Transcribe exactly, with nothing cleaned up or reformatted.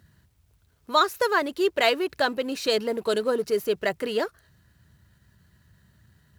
వాస్తవానికి private company షేర్లను కొనుగోలు చేసే ప్రక్రియ